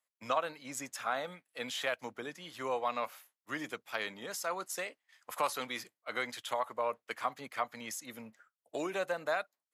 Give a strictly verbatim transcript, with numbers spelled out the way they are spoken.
not an easy time in shared mobility. You are one of really the pioneers, I would say. Of course, when we are going to talk about the company, companies even older than that,